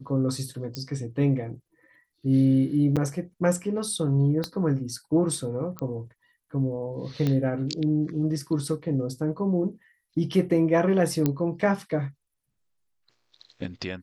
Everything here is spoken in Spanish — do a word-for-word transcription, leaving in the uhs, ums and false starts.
con los instrumentos que se tengan. Y, y más que, más que los sonidos, como el discurso, ¿no? Como, como generar un, un discurso que no es tan común y que tenga relación con Kafka. Entiendo.